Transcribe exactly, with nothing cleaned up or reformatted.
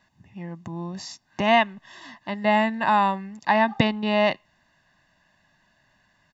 Maybe Rebus. Damn. And then um Ayam Penyet.